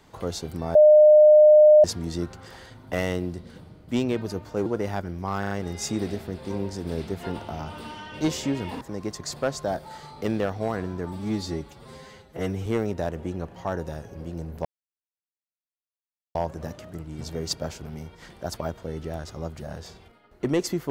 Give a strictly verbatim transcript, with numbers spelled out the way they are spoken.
course of my this music, and being able to play what they have in mind and see the different things and the different uh, issues, and they get to express that in their horn and in their music, and hearing that and being a part of that and being involved in that community is very special to me. That's why I play jazz. I love jazz. It makes me feel